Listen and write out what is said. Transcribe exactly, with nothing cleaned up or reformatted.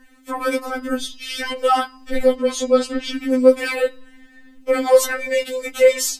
From other collectors, should not pick up Russell Westbrook, shouldn't even look at it. But I'm also going to be making the case